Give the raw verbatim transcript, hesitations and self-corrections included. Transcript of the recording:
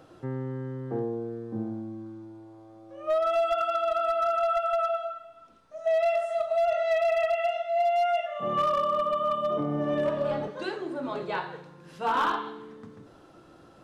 Il y a deux mouvements. Il y a va